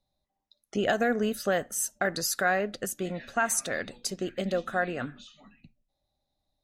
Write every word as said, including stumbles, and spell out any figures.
The other leaflets are described as being plastered to the endocardium.